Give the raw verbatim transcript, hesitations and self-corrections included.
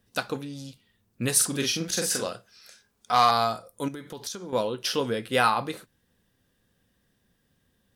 takový neskutečný přesile. A on by potřeboval člověk, já bych